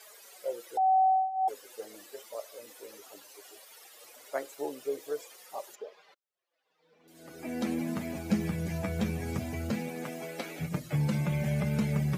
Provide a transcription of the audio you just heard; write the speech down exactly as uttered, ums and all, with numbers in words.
over to the just like entering the competition. Thanks for all you do for us. Up the sky.